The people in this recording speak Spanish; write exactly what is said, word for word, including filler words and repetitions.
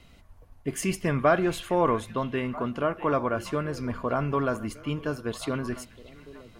Existen varios foros donde encontrar colaboraciones mejorando las distintas versiones existentes.